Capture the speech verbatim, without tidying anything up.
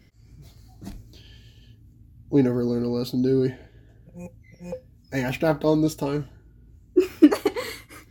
We never learn a lesson, do we? Hey, I strapped on this time.